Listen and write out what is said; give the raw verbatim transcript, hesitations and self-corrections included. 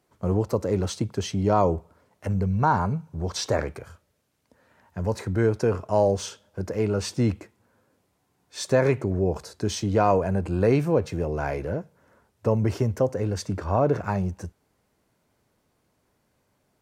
Maar dan wordt dat elastiek tussen jou en de maan wordt sterker. En wat gebeurt er als het elastiek sterker wordt tussen jou en het leven wat je wil leiden? Dan begint dat elastiek harder aan je te